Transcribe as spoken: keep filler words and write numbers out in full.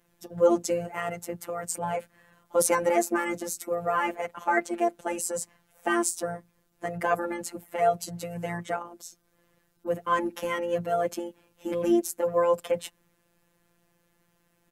will-do attitude towards life. Jose Andres manages to arrive at hard-to-get places faster than governments who fail to do their jobs. With uncanny ability, he leads the World Kitchen